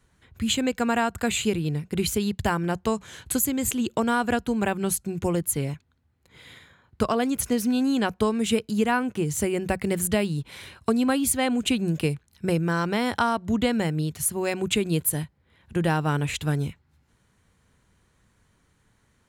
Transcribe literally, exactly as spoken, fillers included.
Píše mi kamarádka Širín, když se jí ptám na to, co si myslí o návratu mravnostní policie. To ale nic nezmění na tom, že Íránky se jen tak nevzdají. Oni mají své mučedníky. My máme a budeme mít svoje mučednice, dodává naštvaně.